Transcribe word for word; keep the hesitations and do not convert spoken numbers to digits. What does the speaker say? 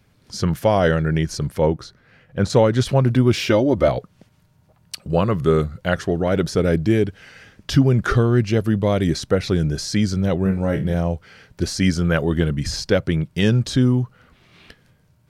some fire underneath some folks. And so I just wanted to do a show about one of the actual write-ups that I did to encourage everybody, especially in this season that we're in right now, the season that we're going to be stepping into.